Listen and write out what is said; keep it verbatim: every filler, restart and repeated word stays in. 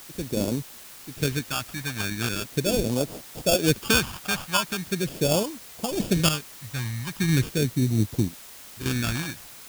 with a gun because it got through the radio today. And let's start with Chris. Chris, welcome to the show. Tell us about the rookie mistake you repeat. Very naive.